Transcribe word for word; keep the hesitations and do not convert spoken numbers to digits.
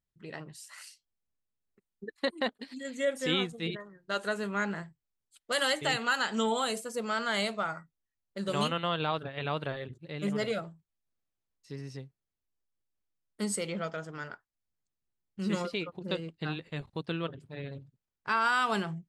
cumplir años. Sí, es cierto, ya va a Sí, cumplir sí, años. La otra semana. Bueno, esta sí. semana. No, esta semana, Eva. El No, no, domingo. no, es la otra, es la otra, el, el ¿En lunes. serio? Sí, sí, sí. ¿En serio es la otra semana? Sí, No, sí, sí, no justo sé. el, el- justo el lunes. eh, Ah, bueno.